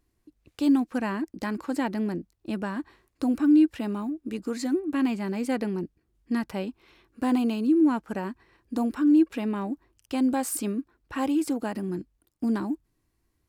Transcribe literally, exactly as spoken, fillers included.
केन'फोरा दानख'जादोंमोन एबा दंफांनि फ्रेमाव बिगुरजों बानायजानाय जादोंमोन, नाथाय बानायनायनि मुवाफोरा दंफांनि फ्रेमाव केनभाससिम फारि जौगादोंमोन, उनाव